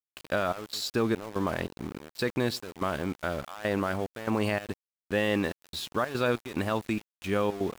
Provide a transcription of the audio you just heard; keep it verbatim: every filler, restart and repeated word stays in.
uh, I was still getting over my sickness that my uh, I and my whole family had. Then, right as I was getting healthy, Joe